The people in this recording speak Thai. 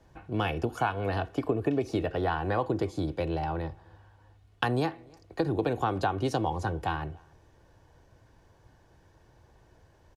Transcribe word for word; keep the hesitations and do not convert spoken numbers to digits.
ใหม่ทุกครั้งนะครับที่คุณขึ้นไปขี่จักรยานแม้ว่าคุณจะขี่เป็นแล้วเนี่ยอันเนี้ยก็ถือว่าเป็นความจำที่สมองสั่งการ